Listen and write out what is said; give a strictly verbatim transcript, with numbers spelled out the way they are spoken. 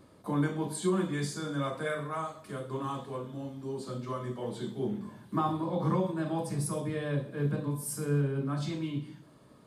con l'emozione di essere nella terra che ha donato al mondo San Giovanni Paolo secondo. Mam ogromne emocje w sobie, będąc na ziemi,